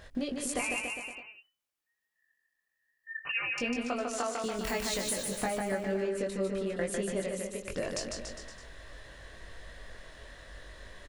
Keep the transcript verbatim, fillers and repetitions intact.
Next acting philosophy and patience in failure of Louisa to appear as he had expected.